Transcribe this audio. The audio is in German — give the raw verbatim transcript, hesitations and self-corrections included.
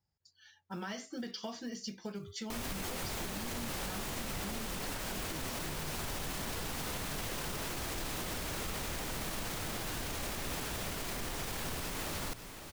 Am meisten betroffen ist die Produktion von Obst, Oliven,